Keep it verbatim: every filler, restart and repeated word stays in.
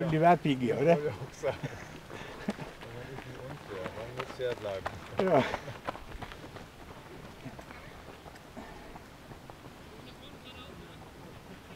Die Wertpigi, oder? Man muss fair bleiben. Ja.